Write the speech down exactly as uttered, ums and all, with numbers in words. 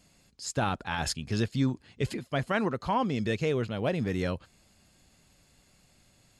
stop asking. Because if you, if, if my friend were to call me and be like, hey, where's my wedding video?